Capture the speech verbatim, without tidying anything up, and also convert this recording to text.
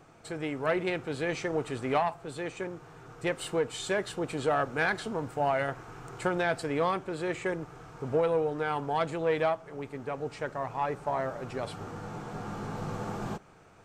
To the right-hand position, which is the off position, dip switch six, which is our maximum fire. Turn that to the on position. The boiler will now modulate up, and we can double check our high fire adjustment.